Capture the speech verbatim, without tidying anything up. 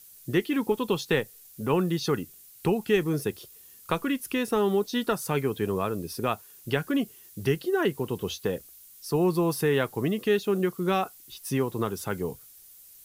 できることとして論理処理、統計分析、確率計算を用いた作業というのがあるんですが、逆にできないこととして創造性やコミュニケーション力が必要となる作業、